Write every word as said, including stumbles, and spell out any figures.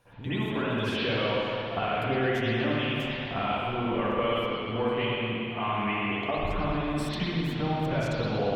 new friend of the show, uh, Gary Giannone, uh, who are both working on the upcoming Student Film Festival